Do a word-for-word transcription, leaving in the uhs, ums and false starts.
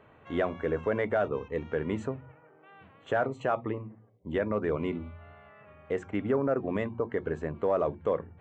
y aunque le fue negado el permiso, Charles Chaplin, yerno de O'Neill, escribió un argumento que presentó al autor,